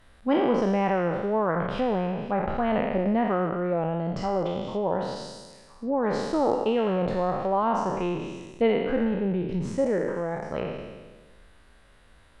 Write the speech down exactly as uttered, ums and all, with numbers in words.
When it was a matter of war and killing, my planet could never agree on an intelligent course. War is so alien to our philosophy that it couldn't even be considered correctly.